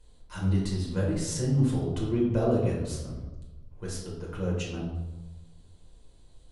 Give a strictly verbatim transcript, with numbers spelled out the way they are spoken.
"And it is very sinful to rebel against them," whispered the clergyman.